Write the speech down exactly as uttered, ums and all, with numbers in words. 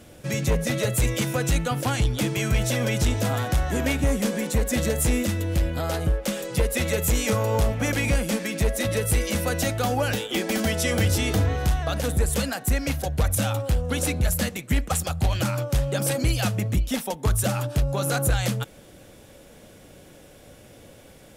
Be jetty jetty, if I take a fine, you be witchy witchy. Baby girl, you be jetty jetty. Jetty jetty, oh. Baby girl, you be jetty jetty. If I check a well, you be witchy witchy. But those days when I take me for butter, pretty girls like the green past my corner. Them say me I be picky for gutter, cause that time